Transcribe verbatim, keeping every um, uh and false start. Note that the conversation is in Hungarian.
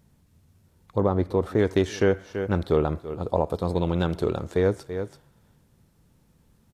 Orbán Viktor félt, és nem tőlem. Alapvetően azt gondolom, hogy nem tőlem félt.